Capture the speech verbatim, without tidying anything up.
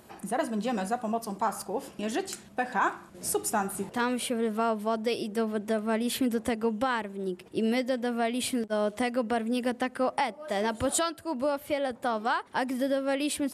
Zaraz będziemy za pomocą pasków mierzyć pH substancji. Tam się wlewało wodę i dodawaliśmy do tego barwnik. I my dodawaliśmy do tego barwnika taką etę. Na początku była fioletowa, a gdy dodawaliśmy